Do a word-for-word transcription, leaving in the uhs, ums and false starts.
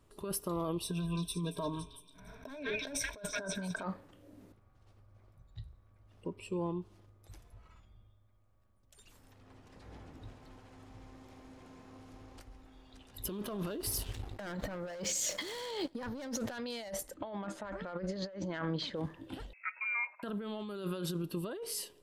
Questa no, myślę, że wrócimy tam. A nie, to jest questa znika. Popsułam. Chcemy tam wejść? Tak, tam wejść. Ja wiem, co tam jest. O, masakra, będzie rzeźnia, misiu. Skarbie, mamy level, żeby tu wejść?